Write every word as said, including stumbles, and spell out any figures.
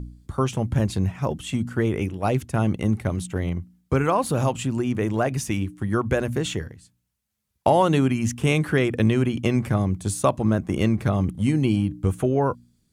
personal pension helps you create a lifetime income stream, but it also helps you leave a legacy for your beneficiaries. All annuities can create annuity income to supplement the income you need before